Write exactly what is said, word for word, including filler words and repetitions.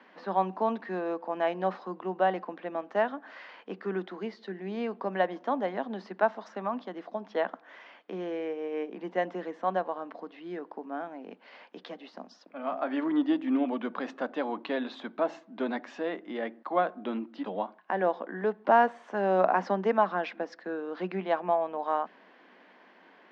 se rendre compte que qu'on a une offre globale et complémentaire et que le touriste, lui, ou comme l'habitant d'ailleurs, ne sait pas forcément qu'il y a des frontières. Et il était intéressant d'avoir un produit euh, commun et, et qui a du sens. Alors, avez-vous une idée du nombre de prestataires auxquels ce pass donne accès et à quoi donne-t-il droit? Alors, le pass euh, à son démarrage, parce que régulièrement on aura